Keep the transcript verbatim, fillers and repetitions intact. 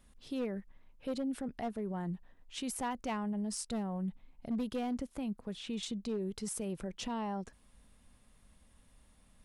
Here, hidden from everyone, she sat down on a stone and began to think what she should do to save her child.